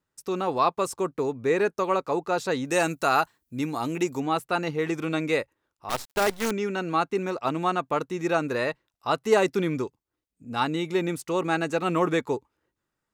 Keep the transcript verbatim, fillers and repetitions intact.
ವಸ್ತುನ ವಾಪಸ್ ಕೊಟ್ಟು ಬೇರೆದ್ ತಗೊಳಕ್ ಅವ್ಕಾಶ ಇದೆ ಅಂತ ನಿಮ್ ಅಂಗ್ಡಿ ಗುಮಾಸ್ತನೇ ಹೇಳಿದ್ರು ನಂಗೆ. ಅಷ್ಟಾಗ್ಯೂ ನೀವ್ ನನ್ ಮಾತಿನ್ಮೇಲ್ ಅನುಮಾನ ಪಡ್ತಿದೀರ ಅಂದ್ರೆ ಅತಿ ಆಯ್ತು ನಿಮ್ದು. ನಾನೀಗ್ಲೇ ನಿಮ್ ಸ್ಟೋರ್ ಮ್ಯಾನೇಜರ್ನ ನೋಡ್ಬೇಕು.